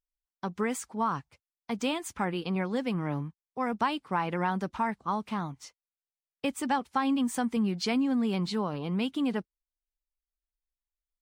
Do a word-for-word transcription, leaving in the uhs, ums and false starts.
A brisk walk, a dance party in your living room, or a bike ride around the park all count. It's about finding something you genuinely enjoy and making it a